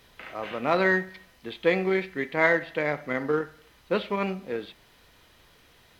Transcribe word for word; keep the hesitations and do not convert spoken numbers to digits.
of another distinguished retired staff member. This one is